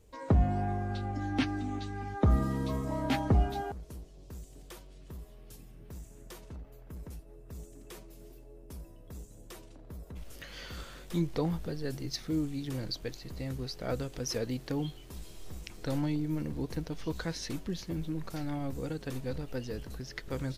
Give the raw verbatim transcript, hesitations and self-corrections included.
Então, rapaziada, esse foi o vídeo, mano. Espero que vocês tenham gostado, rapaziada. Então, tamo aí, mano. Vou tentar focar cem por cento no canal agora, tá ligado, rapaziada? Com esse equipamento